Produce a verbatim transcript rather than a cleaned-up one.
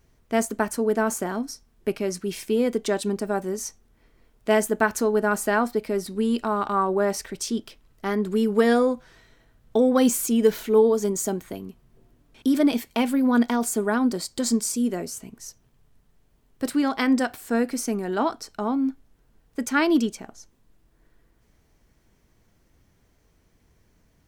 There's the battle with ourselves, because we fear the judgment of others. There's the battle with ourselves because we are our worst critique, and we will always see the flaws in something, even if everyone else around us doesn't see those things. But we'll end up focusing a lot on the tiny details.